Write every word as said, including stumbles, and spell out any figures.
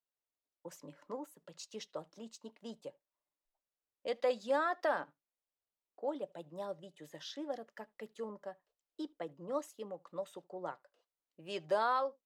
Усмехнулся почти что отличник Витя. «Это я-то!» Коля поднял Витю за шиворот, как котенка, и поднес ему к носу кулак. «Видал?